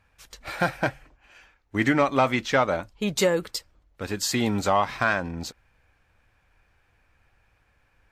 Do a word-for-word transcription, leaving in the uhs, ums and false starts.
We do not love each other, he joked, but it seems our hands